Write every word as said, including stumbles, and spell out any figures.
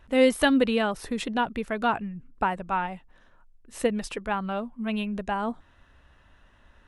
There is somebody else who should not be forgotten, by the by," said Mister Brownlow, ringing the bell.